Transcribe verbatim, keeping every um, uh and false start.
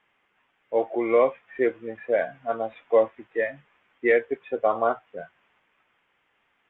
Ο κουλός ξύπνησε, ανασηκώθηκε κι έδειψε τα μάτια.